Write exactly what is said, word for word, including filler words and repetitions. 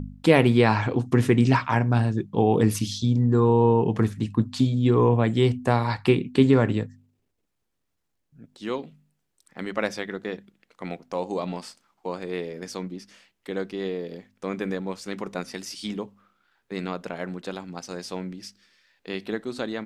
¿Qué harías? ¿O preferís las armas de- o el sigilo? ¿O preferís cuchillos, ballestas? ¿Qué, qué llevarías? Yo, a mi parecer, creo que como todos jugamos juegos de, de zombies, creo que todos entendemos la importancia del sigilo, de no atraer muchas las masas de zombies. Eh, creo que usaría